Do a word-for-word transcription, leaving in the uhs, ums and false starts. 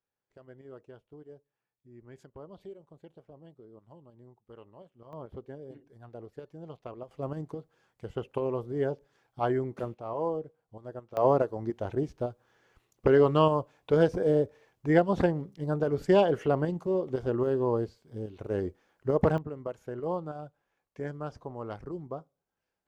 que han venido aquí a Asturias y me dicen, ¿podemos ir a un concierto flamenco? Y digo, no, no hay ningún, pero no es, no, eso tiene, en Andalucía tiene los tablaos flamencos, que eso es todos los días, hay un cantador o una cantadora con un guitarrista, pero digo, no, entonces, eh, digamos, en, en Andalucía el flamenco, desde luego, es el rey. Luego, por ejemplo, en Barcelona tienes más como la rumba,